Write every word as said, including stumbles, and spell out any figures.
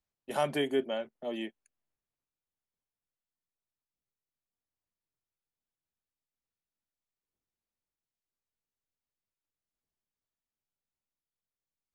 Yeah, I'm doing good, man. How are you?